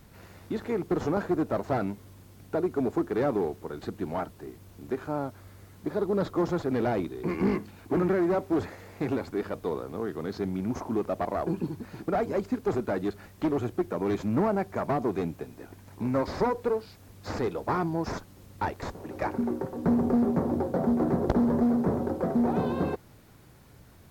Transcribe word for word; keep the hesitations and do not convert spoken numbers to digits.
Y es que el personaje de Tarzán, tal y como fue creado por el séptimo arte, deja, deja algunas cosas en el aire. Bueno, en realidad, pues, él las deja todas, ¿no? Y con ese minúsculo taparrabos. Bueno, hay, hay ciertos detalles que los espectadores no han acabado de entender. Nosotros se lo vamos a explicar.